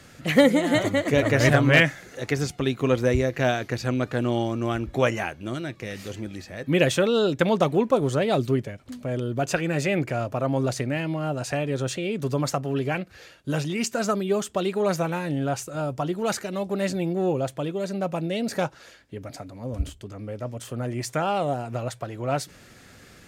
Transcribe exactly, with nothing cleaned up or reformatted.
que, que sembla, aquestes pel·lícules deia que, que sembla que no, no han quallat, no?, en aquest dos mil disset. Mira, això el, té molta culpa, que us deia, al Twitter. El, vaig seguint a gent que parla molt de cinema, de sèries o així, i tothom està publicant les llistes de millors pel·lícules de l'any, les uh, pel·lícules que no coneix ningú, les pel·lícules independents que... I he pensat, home, doncs tu també te pots fer una llista de, de les pel·lícules